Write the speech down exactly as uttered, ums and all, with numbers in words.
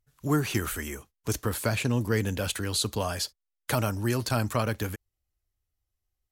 We're here for you with professional-grade industrial supplies. Count on real-time product availability.